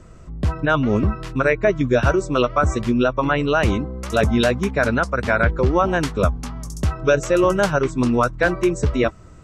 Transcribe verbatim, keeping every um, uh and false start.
Namun, mereka juga harus melepas sejumlah pemain lain, lagi-lagi karena perkara keuangan klub. Barcelona harus menguatkan tim setiap